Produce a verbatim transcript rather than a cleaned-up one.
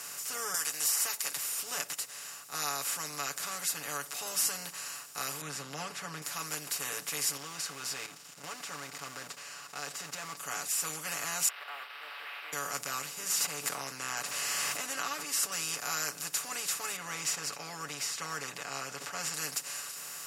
third and the second flipped uh, from uh, Congressman Eric Paulson, uh, who was a long-term incumbent, to Jason Lewis, who was a one-term incumbent, uh, to Democrats. So we're going to ask about his take on that. And then obviously uh, the twenty twenty race has already started. Uh, the president